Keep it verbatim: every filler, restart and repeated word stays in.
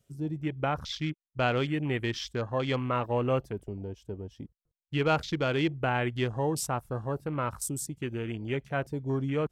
بذارید یه بخشی برای نوشته ها یا مقالاتتون داشته باشید، یه بخشی برای برگه ها و صفحات مخصوصی که دارین یا کاتگوریات